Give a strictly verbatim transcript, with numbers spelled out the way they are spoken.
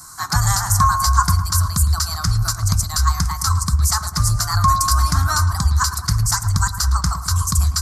My brothers, my moms and pops didn't think so. They see no ghetto Negro protection of higher plateaus. Wish I was bougie, but I don't thirteen twenty Monroe. But only pop with the big shocks, the glocks, and the po-po. Age ten.